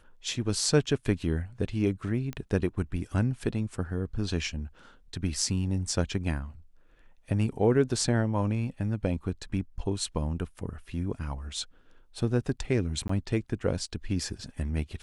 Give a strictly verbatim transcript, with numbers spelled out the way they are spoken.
She was such a figure that he agreed that it would be unfitting for her position to be seen in such a gown, and he ordered the ceremony and the banquet to be postponed for a few hours, so that the tailors might take the dress to pieces and make it